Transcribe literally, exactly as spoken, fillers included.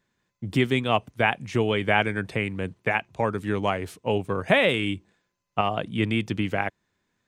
giving up that joy, that entertainment, that part of your life over, hey, uh, you need to be vaccinated.